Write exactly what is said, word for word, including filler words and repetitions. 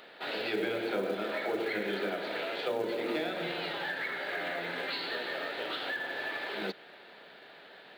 in the event of an unfortunate disaster. So if you can,